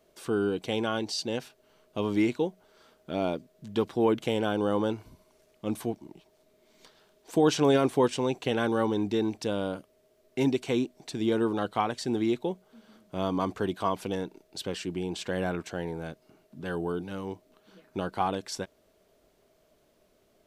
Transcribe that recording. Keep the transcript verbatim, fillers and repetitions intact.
for a canine sniff of a vehicle. Uh, deployed canine Roman. Unfor Fortunately, unfortunately, canine Roman didn't uh, indicate to the odor of narcotics in the vehicle. Um, I'm pretty confident, especially being straight out of training, that there were no yeah. narcotics. That